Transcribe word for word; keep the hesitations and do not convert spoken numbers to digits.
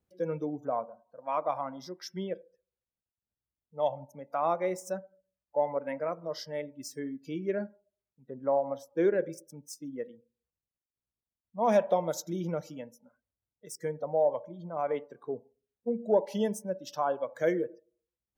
und aufladen. Den Wagen habe ich schon geschmiert. Nach dem Mittagessen gehen wir dann gerade noch schnell ins Heu kehren und dann lassen wir es durch bis zum Zvieri. Nachher tun wir es gleich noch kienznen. Es könnte am Abend gleich noch ein Wetter kommen. Und gut kienznet ist halber gehört.